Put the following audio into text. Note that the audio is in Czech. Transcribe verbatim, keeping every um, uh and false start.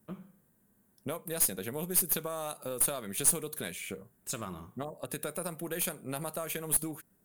No jasně, takže mohl by si třeba, co já vím, že se ho dotkneš, jo? Třeba no. No a ty ta tam půjdeš a nahmatáš jenom vzduch.